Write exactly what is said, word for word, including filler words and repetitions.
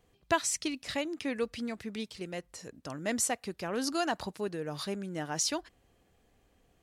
Parce qu'ils craignent que l'opinion publique les mette dans le même sac que Carlos Ghosn à propos de leur rémunération.